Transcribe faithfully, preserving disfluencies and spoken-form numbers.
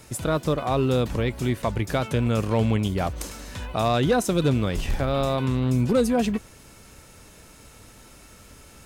Administrator al proiectului fabricat în România. Ia să vedem noi. Bună ziua și